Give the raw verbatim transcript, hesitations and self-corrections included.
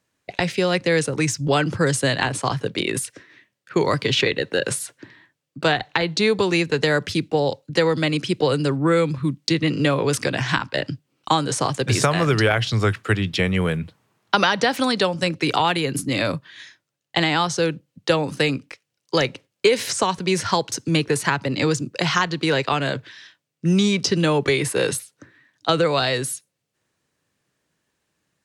I feel like there is at least one person at Sotheby's who orchestrated this. But I do believe that there are people, there were many people in the room who didn't know it was going to happen on the Sotheby's Some end. Of the reactions looked pretty genuine. I mean, I definitely don't think the audience knew. And I also don't think, like, if Sotheby's helped make this happen, it was it had to be like on a need to know basis. Otherwise,